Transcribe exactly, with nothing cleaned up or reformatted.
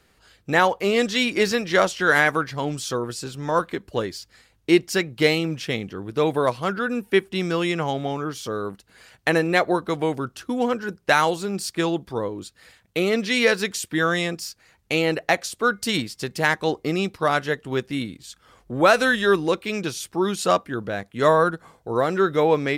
Now, Angie isn't just your average home services marketplace. It's a game changer with over one hundred fifty million homeowners served and a network of over two hundred thousand skilled pros. Angie has experience and expertise to tackle any project with ease. Whether you're looking to spruce up your backyard or undergo a major